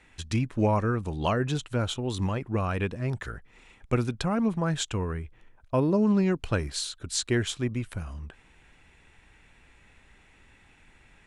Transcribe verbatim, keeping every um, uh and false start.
Deep water, the largest vessels might ride at anchor, but at the time of my story, a lonelier place could scarcely be found.